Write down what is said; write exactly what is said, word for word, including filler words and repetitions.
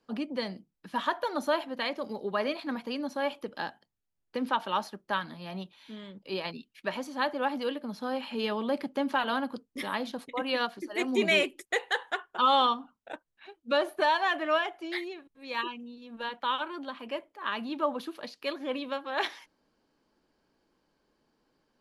جدا. فحتى النصايح بتاعتهم، وبعدين احنا محتاجين نصايح تبقى تنفع في العصر بتاعنا يعني. امم يعني بحس ساعات الواحد يقول لك نصايح هي والله كانت تنفع لو انا كنت عايشه في قريه في سلام وهدوء. ستينات. اه بس انا دلوقتي يعني بتعرض لحاجات عجيبه وبشوف اشكال غريبه ف